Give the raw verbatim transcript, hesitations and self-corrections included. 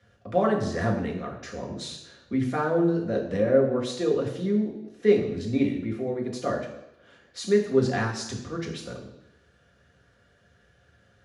Upon examining our trunks, we found that there were still a few things needed before we could start. Smith was asked to purchase them.